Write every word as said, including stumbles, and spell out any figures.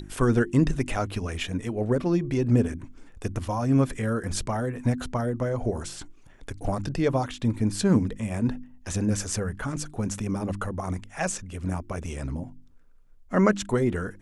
further into the calculation, it will readily be admitted that the volume of air inspired and expired by a horse, the quantity of oxygen consumed, and, as a necessary consequence, the amount of carbonic acid given out by the animal, are much greater